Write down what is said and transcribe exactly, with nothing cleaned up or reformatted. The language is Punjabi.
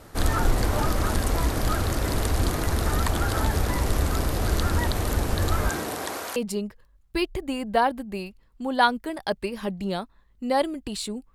ਇਮੇਜਿੰਗ, ਪਿੱਠ ਦੇ ਦਰਦ ਦੇ ਮੁੱਲਾਂਕਣ ਅਤੇ ਹੱਡੀਆਂ, ਨਰਮ ਟਿਸ਼ੂ